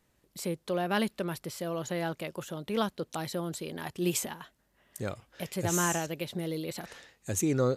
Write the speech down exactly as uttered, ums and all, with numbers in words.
siitä tulee välittömästi se olo sen jälkeen, kun se on tilattu tai se on siinä, että lisää. Joo. Että sitä määrää tekisi mieli lisätä. Ja siinä on